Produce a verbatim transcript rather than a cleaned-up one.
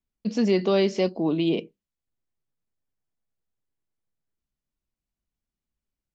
对自己多一些鼓励。